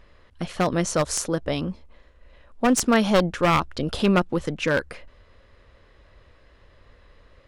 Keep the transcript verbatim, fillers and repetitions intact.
I felt myself slipping. Once my head dropped and came up with a jerk.